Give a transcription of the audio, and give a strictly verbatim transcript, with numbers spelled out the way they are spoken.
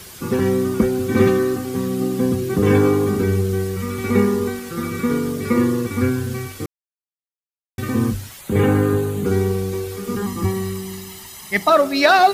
E para o viado